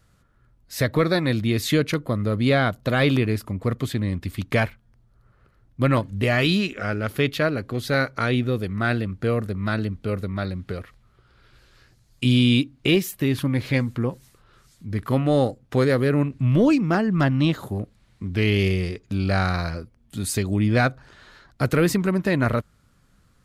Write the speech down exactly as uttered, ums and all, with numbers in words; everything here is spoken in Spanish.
¿Se acuerda en el dieciocho cuando había tráileres con cuerpos sin identificar? Bueno, de ahí a la fecha la cosa ha ido de mal en peor, de mal en peor, de mal en peor. Y este es un ejemplo de cómo puede haber un muy mal manejo de la seguridad a través simplemente de narrativa.